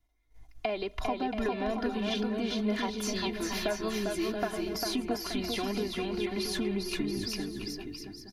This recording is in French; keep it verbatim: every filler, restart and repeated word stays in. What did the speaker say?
Elle est probablement d'origine dégénérative, favorisée par une subocclusion de vénules sous-muqueuses.